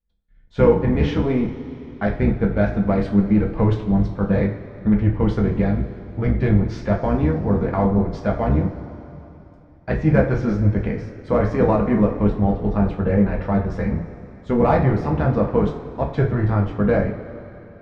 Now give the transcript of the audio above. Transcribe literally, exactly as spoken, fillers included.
So initially, I think the best advice would be to post once per day. And if you posted again, LinkedIn would step on you, or the algorithm would step on you. I see that this isn't the case. So I see a lot of people that post multiple times per day, and I tried the same. So what I do is sometimes I'll post up to three times per day,